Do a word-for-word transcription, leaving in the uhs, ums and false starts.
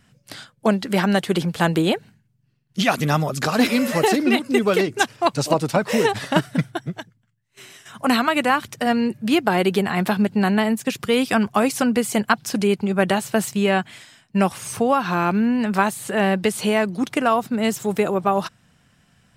Und wir haben natürlich einen Plan B. Ja, den haben wir uns gerade eben vor zehn Minuten überlegt. Genau. Das war total cool. Und da haben wir gedacht, ähm, wir beide gehen einfach miteinander ins Gespräch, um euch so ein bisschen abzudaten über das, was wir noch vorhaben, was äh, bisher gut gelaufen ist, wo wir aber auch